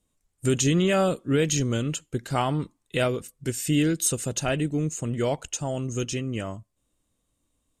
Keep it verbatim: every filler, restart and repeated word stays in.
Virginia Regiment bekam er Befehl zur Verteidigung von Yorktown, Virginia.